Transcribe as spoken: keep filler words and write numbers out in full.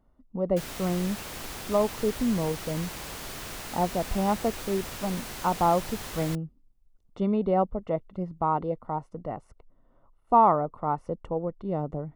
with a strange, slow creeping motion, as a panther creeps when about to spring. Jimmie Dale projected his body across the desk, far across it toward the other.